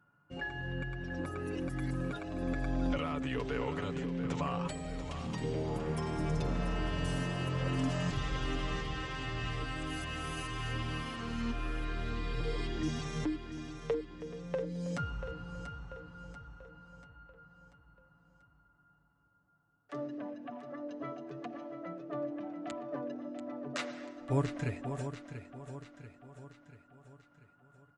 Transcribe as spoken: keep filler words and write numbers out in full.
Rádio Beograd dva. Portret. Portret. Portret. Portret.